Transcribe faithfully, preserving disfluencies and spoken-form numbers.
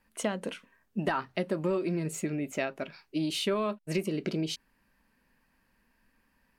Театр. Да, это был иммерсивный театр. И еще зрители перемещались.